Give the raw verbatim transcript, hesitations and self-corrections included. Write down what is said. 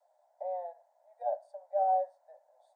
And you got some guys that